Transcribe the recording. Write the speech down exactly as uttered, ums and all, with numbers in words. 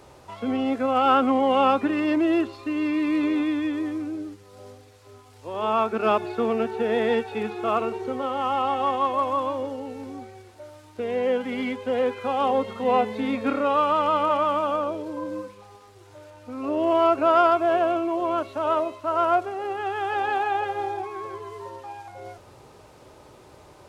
Smigano agrimi sil, agrab sun ceci sarsnau, Felite caut quati graus, luoga del nuos altaves.